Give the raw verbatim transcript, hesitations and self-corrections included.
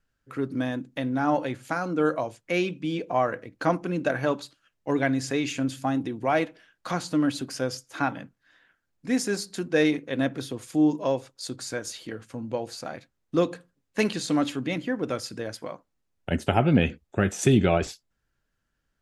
recruitment, and now a founder of A B R, a company that helps organizations find the right customer success talent. This is today an episode full of success here from both sides. Look, thank you so much for being here with us today as well. Thanks for having me. Great to see you guys.